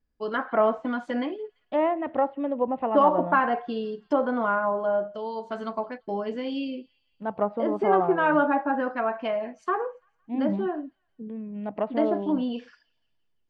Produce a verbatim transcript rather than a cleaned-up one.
Ou na próxima, você nem É, na próxima eu não vou mais falar tô nada, não. ocupada aqui, tô dando aula, tô fazendo qualquer coisa e Na próxima eu não vou se falar no final nada, ela não. vai fazer o que ela quer, sabe? Deixa, Uhum. Hum, Na próxima deixa eu... fluir.